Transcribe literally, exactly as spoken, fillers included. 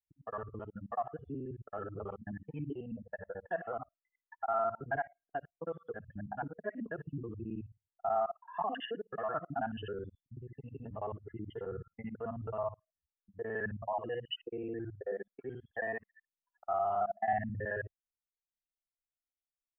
our development processes, our development thinking, et cetera, et cetera. Uh, so that, that's the first question. And the second question will be, uh, how should product managers be thinking about the future in terms of their knowledge base, their skill set, uh, and their